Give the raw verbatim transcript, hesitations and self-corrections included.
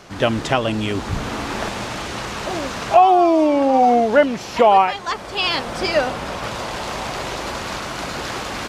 I'm telling you. Oh, rim shot. And with my left hand too.